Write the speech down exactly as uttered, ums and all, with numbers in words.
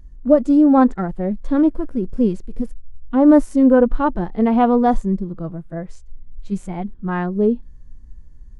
What do you want, Arthur? Tell me quickly, please, because I must soon go to Papa, and I have a lesson to look over first, she said, mildly.